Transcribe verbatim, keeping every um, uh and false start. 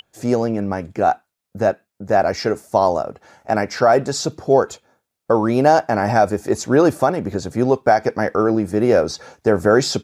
feeling in my gut that that I should have followed. And I tried to support Arena, and I have, if it's really funny because if you look back at my early videos, they're very